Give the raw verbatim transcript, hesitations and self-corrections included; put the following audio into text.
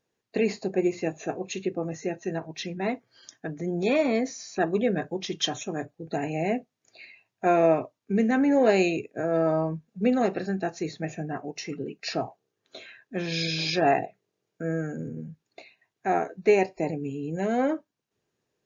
tristopäťdesiat sa určite po mesiaci naučíme. Dnes sa budeme učiť časové údaje. My na minulej, v minulej prezentácii sme sa naučili čo? Že um, der Termin